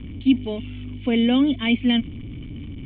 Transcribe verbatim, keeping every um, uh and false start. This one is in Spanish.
equipo fue Long Island